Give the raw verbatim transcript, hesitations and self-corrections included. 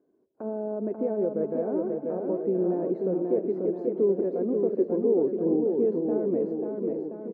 Με τι άλλο βέβαια, από την ιστορική επίσκεψη του Βρετανού πρωθυπουργού, του Keir Starmer,